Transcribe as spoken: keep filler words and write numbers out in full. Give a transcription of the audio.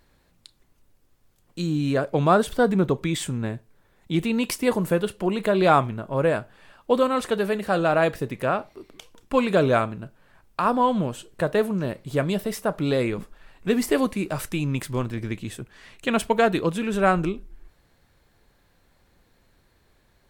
οι ομάδες που θα αντιμετωπίσουν. Γιατί οι Knicks τι έχουν φέτος? Πολύ καλή άμυνα. Ωραία. Όταν άλλος κατεβαίνει χαλαρά επιθετικά, πολύ καλή άμυνα. Άμα όμως κατέβουν για μια θέση στα playoff, δεν πιστεύω ότι αυτοί οι Knicks μπορούν να τη διεκδικήσουν. Και να σου πω κάτι, ο Julius Randle